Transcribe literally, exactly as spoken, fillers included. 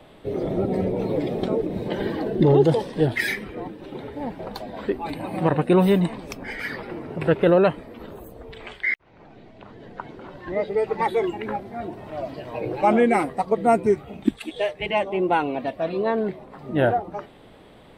Udah, ya. Berapa kilo ya nih? Berapa kilo lah? Ya, sudah termasuk. Kanina, takut nanti. Kita tidak timbang, ada taringan. Ya.